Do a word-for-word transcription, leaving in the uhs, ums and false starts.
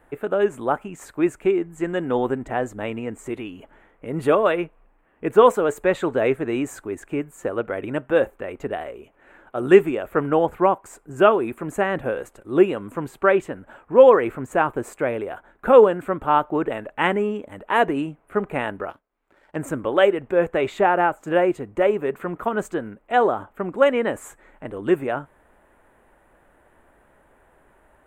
for those lucky squiz kids in the northern Tasmanian city. Enjoy! It's also a special day for these squiz kids celebrating a birthday today. Olivia from North Rocks, Zoe from Sandhurst, Liam from Sprayton, Rory from South Australia, Cohen from Parkwood, and Annie and Abby from Canberra. And some belated birthday shout-outs today to David from Coniston, Ella from Glen Innes, and Olivia